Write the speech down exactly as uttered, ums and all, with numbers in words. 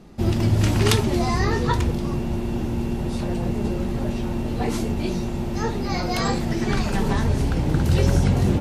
Weißt du dich?